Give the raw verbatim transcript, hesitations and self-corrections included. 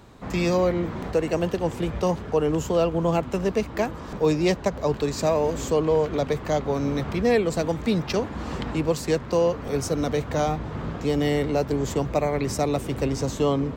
El, históricamente conflictos por el uso de algunos artes de pesca. Hoy día está autorizado solo la pesca con espinel, o sea, con pincho, y por cierto el Sernapesca tiene la atribución para realizar la fiscalización